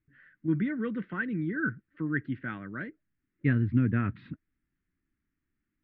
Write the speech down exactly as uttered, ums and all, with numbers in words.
will be a real defining year for Rickie Fowler, right? Yeah, there's no doubt.